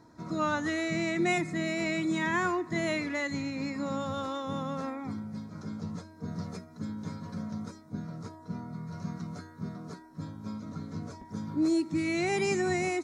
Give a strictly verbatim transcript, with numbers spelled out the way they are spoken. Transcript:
Me enseña usted y le digo, mi querido es